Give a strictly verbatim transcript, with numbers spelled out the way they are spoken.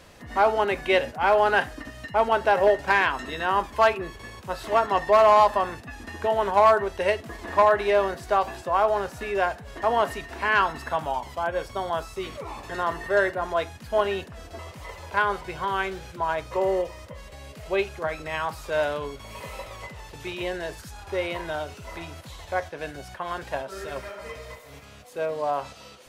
I want to get it. I want to, I want that whole pound. You know, I'm fighting. I sweat my butt off. I'm going hard with the hit cardio and stuff. So I want to see that. I want to see pounds come off. I just don't want to see. And I'm very. I'm like twenty pounds behind my goal weight right now. So to be in this, stay in the, be effective in this contest. So, so uh,